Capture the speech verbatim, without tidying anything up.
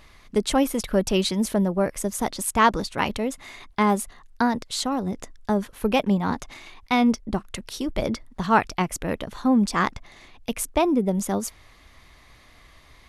The choicest quotations from the works of such established writers as Aunt Charlotte of Forget-Me-Not and Doctor Cupid, the heart expert of Home Chat, expended themselves